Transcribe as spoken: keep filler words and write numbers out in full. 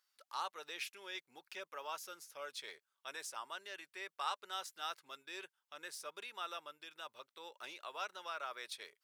આ પ્રદેશનું એક મુખ્ય પ્રવાસન સ્થળ છે અને સામાન્ય રીતે પાપનાસનાથ મંદિર અને સબરીમાલા મંદિરના ભક્તો અહીં અવારનવાર આવે છે.